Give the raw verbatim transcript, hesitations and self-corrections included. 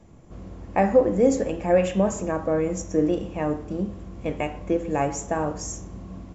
I hope this will encourage more Singaporeans to lead healthy and active lifestyles